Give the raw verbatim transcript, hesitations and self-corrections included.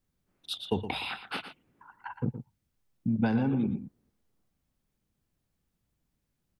الصبح بنام.